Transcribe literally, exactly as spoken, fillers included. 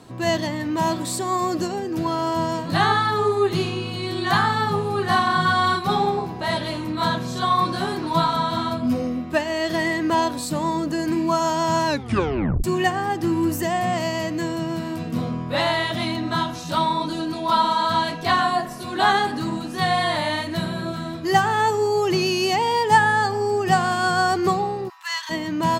Père est marchand de noix. Laouli, laoula, mon père est marchand de noix. Mon père est marchand de noix sous la douzaine. Mon père est marchand de noix, quatre sous la douzaine. Laouli et laoula, mon père est marchand.